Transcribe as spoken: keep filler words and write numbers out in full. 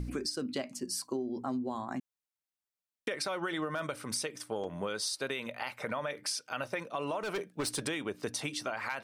favourite subject at school and why? Subjects I really remember from sixth form was studying economics, and I think a lot of it was to do with the teacher that I had